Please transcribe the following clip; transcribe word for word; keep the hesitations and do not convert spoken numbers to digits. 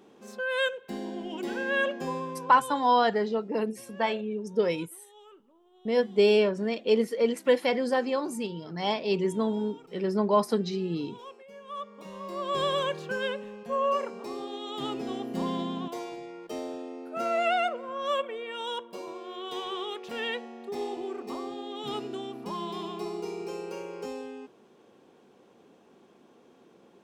Passam horas jogando isso daí, os dois. Meu Deus, né? Eles, eles preferem os aviãozinhos, né? Eles não, eles não gostam de...